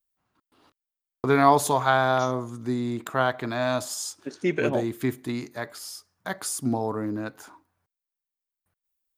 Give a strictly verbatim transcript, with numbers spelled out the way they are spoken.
But then I also have the Kraken S with a fifty X X motor in it.